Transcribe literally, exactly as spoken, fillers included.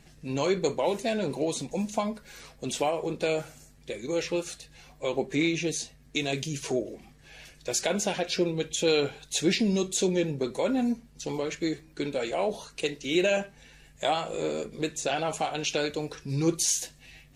neu bebaut werden in großem Umfang, und zwar unter der Überschrift Europäisches Energieforum. Das Ganze hat schon mit äh, Zwischennutzungen begonnen, zum Beispiel Günter Jauch, kennt jeder, ja, äh, mit seiner Veranstaltung Nutzt